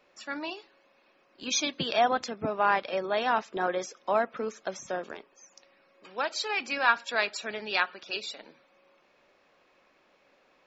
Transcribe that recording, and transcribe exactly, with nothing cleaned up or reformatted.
from me? You should be able to provide a layoff notice or proof of severance. What should I do after I turn in the application?